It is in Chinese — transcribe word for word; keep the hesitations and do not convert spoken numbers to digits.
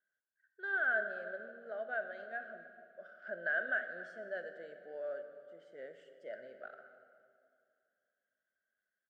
那你们老板们应该很很难满意现在的这一波这些简历吧？